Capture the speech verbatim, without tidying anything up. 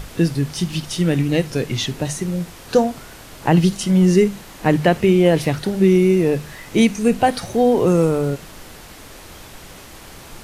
espèce de petite victime à lunettes, et je passais mon temps à le victimiser, à le taper, à le faire tomber, euh, et il pouvait pas trop... Euh,